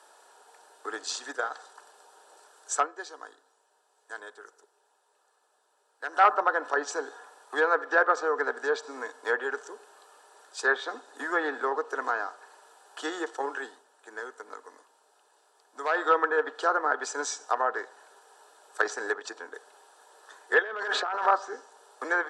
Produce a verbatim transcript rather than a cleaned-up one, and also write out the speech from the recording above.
ഒരു ജീവിത സന്ദേശമായി ഞാൻ ഏറ്റെടുത്തു. രണ്ടാമത്തെ മകൻ ഫൈസൽ ഉയർന്ന വിദ്യാഭ്യാസ യോഗ്യത വിദേശത്ത് നിന്ന് നേടിയെടുത്തു. ശേഷം യു എയിൽ ലോകോത്തരമായ കെ ഇ ഫൗണ്ടറിക്ക് നേതൃത്വം നൽകുന്നു. ദുബായ് ഗവൺമെൻറ്റിൻ്റെ വിഖ്യാതമായ ബിസിനസ് അവാർഡ് ഫൈസൽ ലഭിച്ചിട്ടുണ്ട്. ഇളയ മകൻ ഷാനവാസ് ഉന്നത